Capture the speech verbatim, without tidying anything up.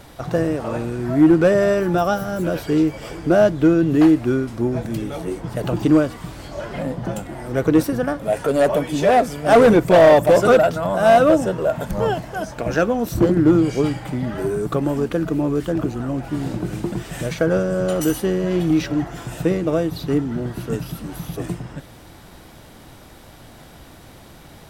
Par terre, une belle m'a ramassé, m'a donné de beaux baisers. C'est la Tonkinoise. Vous la connaissez celle-là? Bah, je connais la Tonkinoise. Ah oui, mais pas, pas, pas celle-là, non. Ah bon? Pas celle-là. Quand j'avance, elle le recule. Comment veut-elle, comment veut-elle que je l'encule? La chaleur de ses nichons fait dresser mon saucisson.